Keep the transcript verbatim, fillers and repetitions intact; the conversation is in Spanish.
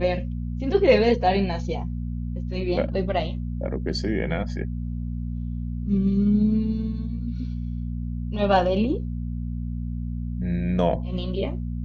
ver, siento que debe de estar en Asia. ¿Estoy bien? Claro, ¿Estoy por ahí? claro que sí, en Asia. Mm, Nueva Delhi, No, en India.